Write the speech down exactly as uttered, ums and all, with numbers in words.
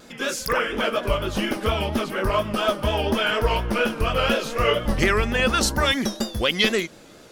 This spring we're the plumbers you call, cause we're on the ball, they're Rockland Plumbers Road. Here and there this spring, when you need.